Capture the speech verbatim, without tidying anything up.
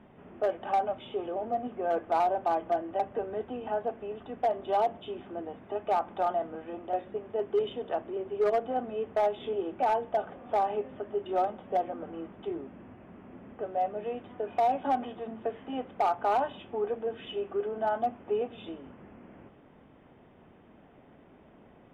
Pradhan of Shiromani Gurdwara Parbandhak Committee has appealed to Punjab Chief Minister Captain Amarinder Singh that they should obey the order made by Shri Akal Takht Sahib for the joint ceremonies to commemorate the five hundred fiftieth Prakash Purab of Shri Guru Nanak Dev Ji.